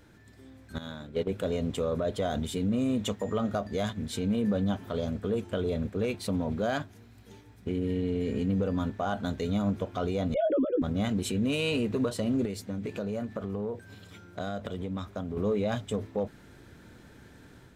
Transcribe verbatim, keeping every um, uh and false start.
Nah, jadi kalian coba baca di sini cukup lengkap ya. Di sini banyak kalian klik, kalian klik. Semoga di, ini bermanfaat nantinya untuk kalian ya teman-teman ya. Di sini itu bahasa Inggris. Nanti kalian perlu uh, terjemahkan dulu ya. Cukup